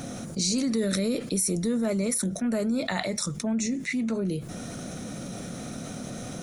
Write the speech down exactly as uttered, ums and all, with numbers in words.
Gilles de Rais et ses deux valets sont condamnés à être pendus puis brûlés.